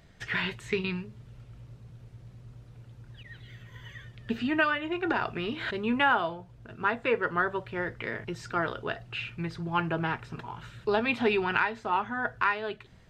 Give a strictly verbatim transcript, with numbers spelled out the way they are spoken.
It's a great scene. If you know anything about me, then you know that my favorite Marvel character is Scarlet Witch, Miss Wanda Maximoff. Let me tell you, when I saw her, I like